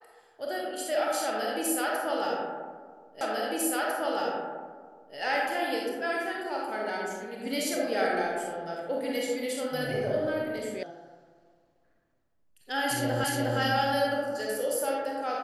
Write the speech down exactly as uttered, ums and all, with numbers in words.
O da işte akşamları bir saat falan. Akşamları bir saat falan. Erken yatıp erken kalkarlarmış. Hani güneşe uyarlarmış onlar. O güneş güneş onlara değil de onlar güneş uyar. Ha şimdi, ha şimdi hayvanlara bakılacaksa o saatte kalk.